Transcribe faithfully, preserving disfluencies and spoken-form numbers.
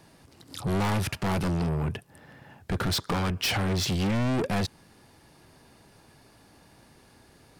loved by the Lord, because God chose you as